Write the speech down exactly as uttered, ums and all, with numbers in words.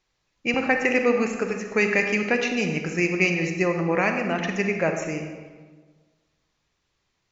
И мы хотели бы высказать кое-какие уточнения к заявлению, сделанному ранее нашей делегацией.